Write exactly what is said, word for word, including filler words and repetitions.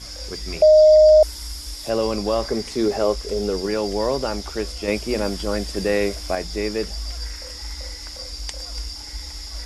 with me. Hello and welcome to Health in the Real World. I'm Chris Janke and I'm joined today by David